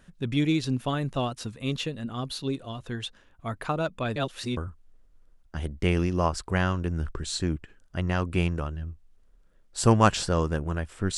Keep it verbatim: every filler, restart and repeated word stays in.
The beauties and fine thoughts of ancient and obsolete authors are caught up by Elfsir. I had daily lost ground in the pursuit. I now gained on him. So much so that when I first